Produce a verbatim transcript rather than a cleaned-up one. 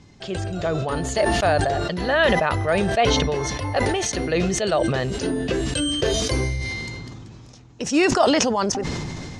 Kids can go one step further and learn about growing vegetables at Mister Bloom's allotment. If you've got little ones with